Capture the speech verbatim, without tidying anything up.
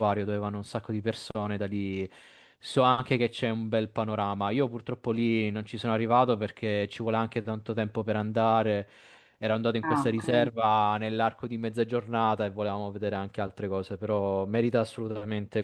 santuario dove vanno un sacco di persone da lì. So anche che c'è un bel panorama. Io purtroppo lì non ci sono arrivato perché ci vuole anche tanto tempo per andare. Ero andato in Ah, questa ok. riserva nell'arco di mezza giornata e volevamo vedere anche altre cose, però merita assolutamente